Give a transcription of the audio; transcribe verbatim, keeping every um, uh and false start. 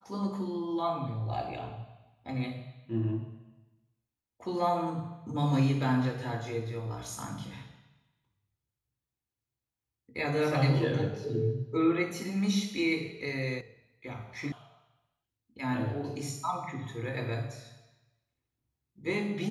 Aklını kullanmıyorlar ya. Hani Hı hı. kullanmamayı bence tercih ediyorlar sanki. Ya da, hani, Sanki, bu bu evet. Hı hı. öğretilmiş bir, eee, ya, kül yani, o Evet. İslam kültürü, evet. Ve